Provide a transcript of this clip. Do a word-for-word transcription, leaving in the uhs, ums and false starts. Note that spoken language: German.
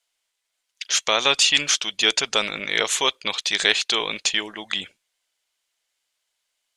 Spalatin studierte dann in Erfurt noch die Rechte und Theologie.